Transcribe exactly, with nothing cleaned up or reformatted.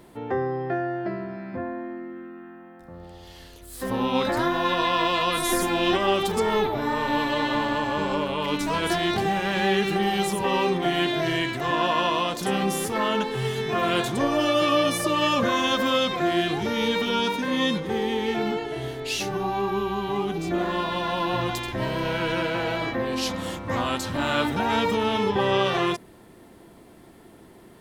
For God so loved the world that he gave his only begotten Son, that whosoever believeth in him should not perish, but have everlasting